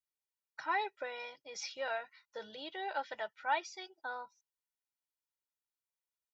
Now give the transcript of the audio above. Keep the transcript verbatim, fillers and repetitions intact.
Kyrebrain is here the leader of an uprising of